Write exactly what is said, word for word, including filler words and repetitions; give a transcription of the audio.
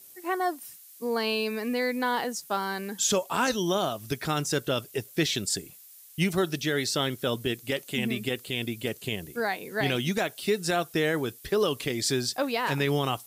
they're kind of lame and they're not as fun. So I love the concept of efficiency. You've heard the Jerry Seinfeld bit, get candy, mm-hmm. get candy, get candy. Right, right. You know, you got kids out there with pillowcases. Oh, yeah. And they want to